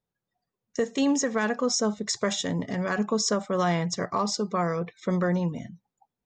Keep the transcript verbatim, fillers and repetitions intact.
The themes of radical self-expression and radical self-reliance are also borrowed from Burning Man.